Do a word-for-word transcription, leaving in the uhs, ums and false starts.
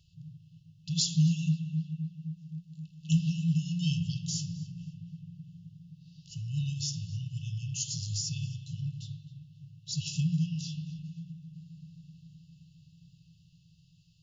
Das wollen in der Liebe wachsen. Familie ist der Raum, wo der Mensch zu sich selber kommt, sich findet